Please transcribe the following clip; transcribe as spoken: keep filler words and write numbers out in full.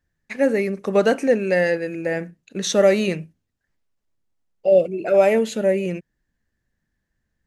حاجة زي انقباضات لل... لل... للشرايين. اه، للأوعية والشرايين.